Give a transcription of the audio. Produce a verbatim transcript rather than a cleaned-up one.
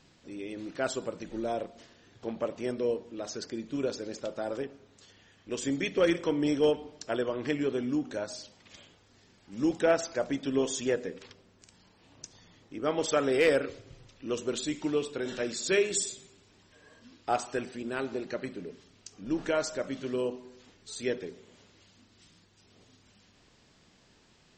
y en mi caso particular compartiendo las Escrituras en esta tarde, los invito a ir conmigo al Evangelio de Lucas, Lucas capítulo siete, y vamos a leer los versículos treinta y seis hasta el final del capítulo. Lucas capítulo siete.